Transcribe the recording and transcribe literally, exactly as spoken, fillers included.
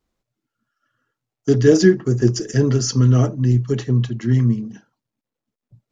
The desert with its endless monotony put him to dreaming.